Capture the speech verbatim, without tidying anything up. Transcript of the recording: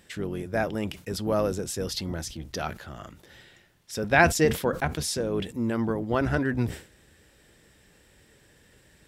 truly. That link as well is at sales team rescue dot com. So that's it for episode number one hundred